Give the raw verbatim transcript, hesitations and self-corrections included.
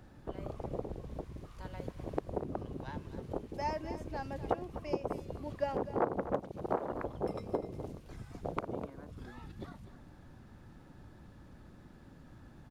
Badness number two, face, முகம்.